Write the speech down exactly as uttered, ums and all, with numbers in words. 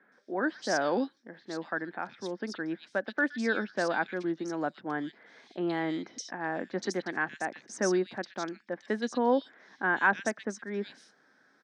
or so. There's no hard and fast rules in grief, but the first year or so after losing a loved one, and uh, just the different aspects. So we've touched on the physical uh, aspects of grief,